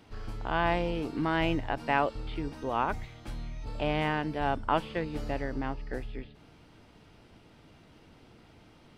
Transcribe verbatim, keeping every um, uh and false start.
I mine about two blocks, and um, I'll show you better mouse cursors